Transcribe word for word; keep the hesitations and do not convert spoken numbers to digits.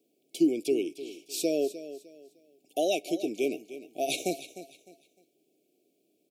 two and three. So I like cooking dinner. Uh,